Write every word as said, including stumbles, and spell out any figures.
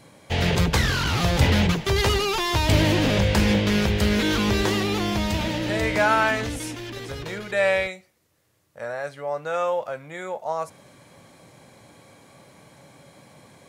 Hey guys, it's a new day, and as you all know, a new awesome